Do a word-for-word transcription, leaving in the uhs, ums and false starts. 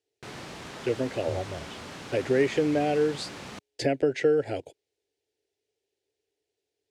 Different color. How much? Hydration matters. Temperature, how